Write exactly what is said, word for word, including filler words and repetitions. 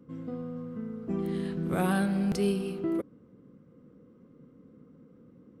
Run deep.